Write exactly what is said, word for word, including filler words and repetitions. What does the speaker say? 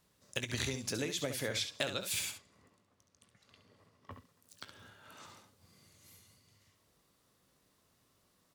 En ik begin te lezen bij vers elf.